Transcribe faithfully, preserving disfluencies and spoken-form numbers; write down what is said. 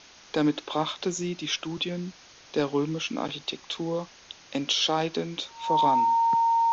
Damit brachte sie die Studien der römischen Architektur entscheidend voran.